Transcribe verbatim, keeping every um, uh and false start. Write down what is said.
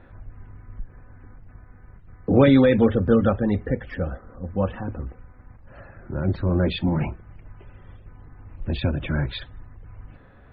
Were you able to build up any picture of what happened? Not until the next morning. I saw the tracks.